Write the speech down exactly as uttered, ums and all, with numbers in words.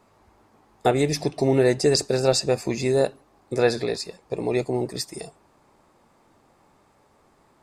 Havia viscut com un heretge després de la seva fugida de l'església, però moria com un cristià.